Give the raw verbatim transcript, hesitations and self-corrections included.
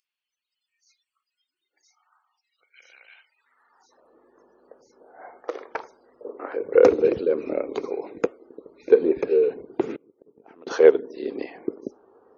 أحب الإسلام أحمد خير الديني